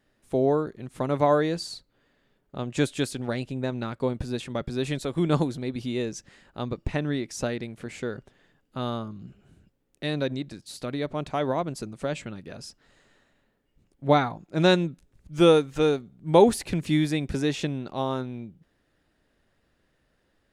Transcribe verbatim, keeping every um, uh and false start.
four in front of Arias. Um, just, just in ranking them, not going position by position. So who knows? Maybe he is. Um, but Penry exciting for sure. Um, and I need to study up on Ty Robinson, the freshman, I guess. Wow. And then the the most confusing position on